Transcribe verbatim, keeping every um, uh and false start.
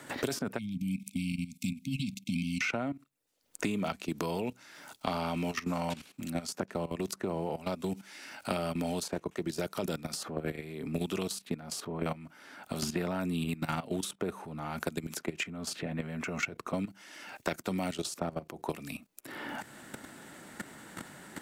Presne tak. Tým píša, tým, aký bol, a možno z takého ľudského ohľadu uh, mohol sa ako keby zakladať na svojej múdrosti, na svojom vzdelaní, na úspechu, na akademickej činnosti a neviem čom všetkom, tak Tomáš zostáva pokorný.